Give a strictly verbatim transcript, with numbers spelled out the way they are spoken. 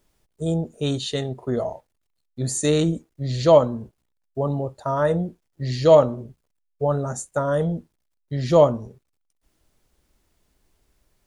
in Haitian Creole. You say jaune. One more time, jaune. One last time, jaune.